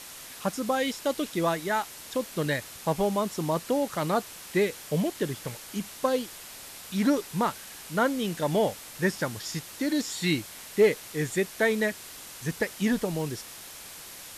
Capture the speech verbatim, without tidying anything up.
発売した時は、いや、ちょっとね、パフォーマンス待とうかなって思ってる人もいっぱいいる。まあ、何人かも、レスちゃんも知ってるし、で、え絶対ね、絶対いると思うんです。